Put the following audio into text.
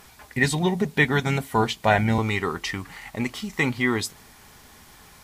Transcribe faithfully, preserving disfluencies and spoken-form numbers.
It is a little bit bigger than the first by a millimeter or two, and the key thing here is